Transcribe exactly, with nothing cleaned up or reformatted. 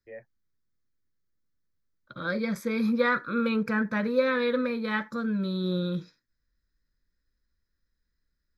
Bien. Ay, ya sé, ya me encantaría verme ya con mi